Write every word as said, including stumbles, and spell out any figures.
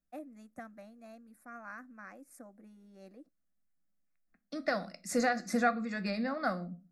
Emily também, né, me falar mais sobre ele. Então, você já, você joga videogame ou não?